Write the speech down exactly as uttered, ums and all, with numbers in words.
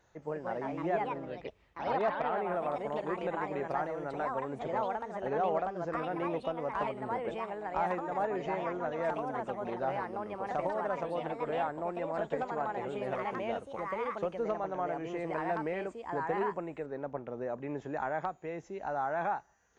இப்போ நிறைய ஐடியா இருக்கு. நிறைய பிராணிகளை வளர்க்கணும், வீட்டில் இருக்கக்கூடிய பிராணிகள் நல்லா கவனிச்சுக்கணும். ஏதாவது உடம்பு சரியில்லைன்னா நீங்க உட்காந்து வருத்தப்பட்டு இந்த மாதிரி விஷயங்கள் நிறைய இருக்கக்கூடியதாக சகோதர சகோதரிக்குடைய அன்னோன்யமான பேச்சுவார்த்தைகள், சொத்து சம்பந்தமான விஷயங்கள்ல மேலும் தெளிவு பண்ணிக்கிறது என்ன பண்றது அப்படின்னு சொல்லி அழகா பேசி அதை அழகா